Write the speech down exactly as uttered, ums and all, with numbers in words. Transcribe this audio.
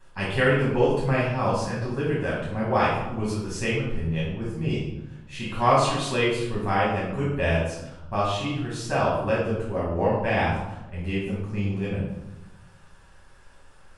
I carried them both to my house and delivered them to my wife, who was of the same opinion with me. She caused her slaves to provide them good beds, while she herself led them to a warm bath and gave them clean linen.